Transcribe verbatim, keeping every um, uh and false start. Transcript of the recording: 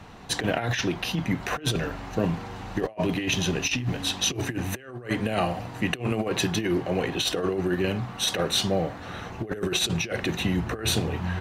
is going to actually keep you prisoner from your obligations and achievements. So if you're there right now, if you don't know what to do, I want you to start over again. Start small. Whatever is subjective to you personally.